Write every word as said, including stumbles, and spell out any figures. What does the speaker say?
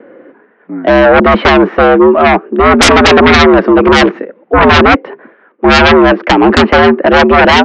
Eh, och det känns, eh, ja, det är väldigt, väldigt många gånger som det gnälls onödigt. Många gånger ska man kanske reagera